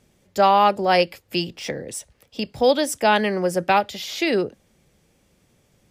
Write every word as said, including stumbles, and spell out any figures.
dog-like features. He pulled his gun and was about to shoot